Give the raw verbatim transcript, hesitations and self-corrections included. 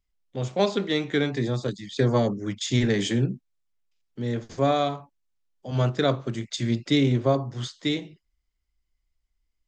Donc, je pense bien que l'intelligence artificielle va abrutir les jeunes, mais va augmenter la productivité et va booster